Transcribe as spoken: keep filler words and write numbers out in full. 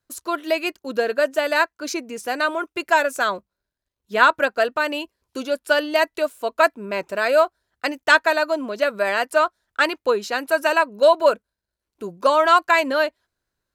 घुसघुसकूट लेगीत उदरगत जाल्या कशी दिसना म्हूण पिकार आसां हांव. ह्या प्रकल्पांनी तुज्यो चल्ल्यात त्यो फकत मेथरायो आनी ताका लागून म्हज्या वेळाचो आनी पयशांचो जाला गोबोर. तूं गंवडो काय न्हय